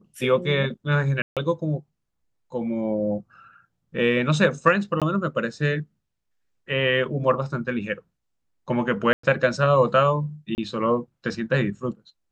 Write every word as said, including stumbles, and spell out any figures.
Digo que me genera algo como, como eh, no sé, Friends por lo menos me parece eh, humor bastante ligero. Como que puedes estar cansado, agotado y solo te sientas y disfrutas.